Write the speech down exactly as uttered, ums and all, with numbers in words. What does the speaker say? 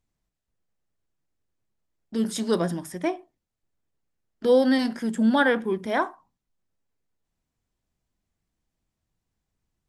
넌 지구의 마지막 세대? 너는 그 종말을 볼 테야?